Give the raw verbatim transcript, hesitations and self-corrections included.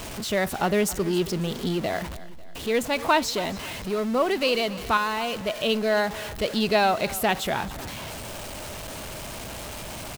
not sure if others believed in me either. Here's my question. You were motivated by the anger, the ego, et cetera.